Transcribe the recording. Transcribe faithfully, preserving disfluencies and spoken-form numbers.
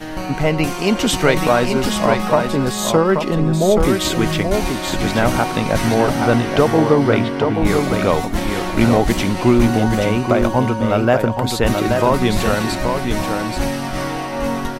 Impending interest rate rises are prompting a surge in mortgage switching, which is now happening at more than double the rate a year ago. Remortgaging grew in May by one hundred eleven percent in volume terms.